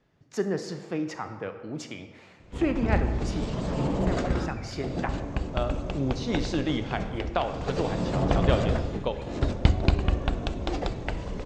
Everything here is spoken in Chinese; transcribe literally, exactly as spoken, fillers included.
真的是非常的无情。最厉害的武器在晚上先打。呃，武器是厉害，也到了，可是我还强强调一点不够。